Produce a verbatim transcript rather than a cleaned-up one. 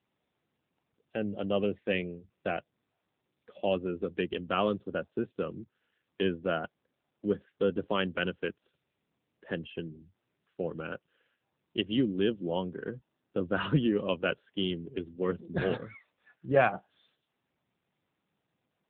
and another thing that causes a big imbalance with that system is that with the defined benefits pension format, if you live longer, the value of that scheme is worth more. Yeah.